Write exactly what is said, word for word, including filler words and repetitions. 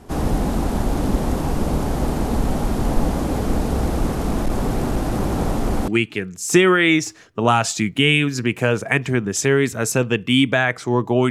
Weekend series, the last two games, because entering the series, I said the D-backs were going